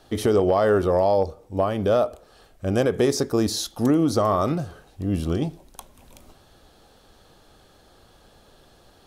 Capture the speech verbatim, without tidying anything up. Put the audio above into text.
Make sure the wires are all lined up, and then it basically screws on, usually.